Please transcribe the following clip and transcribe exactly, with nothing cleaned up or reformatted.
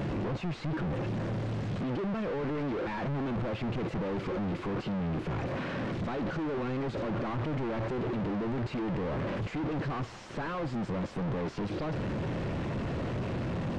What's your secret? Begin by ordering your at-home impression kit today for only fourteen ninety-five. Bite clear aligners are doctor-directed and delivered to your door. Treatment costs thousands less than braces, plus